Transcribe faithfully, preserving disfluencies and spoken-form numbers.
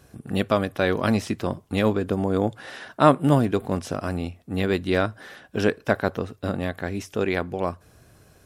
nepamätajú, ani si to neuvedomujú a mnohí dokonca ani nevedia, že takáto nejaká história bola.